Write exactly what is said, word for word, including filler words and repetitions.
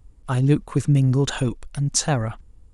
I look with mingled hope and terror.